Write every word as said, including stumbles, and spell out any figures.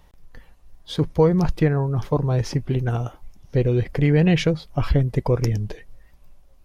Sus poemas tienen una forma disciplinada, pero describe en ellos a gente corriente.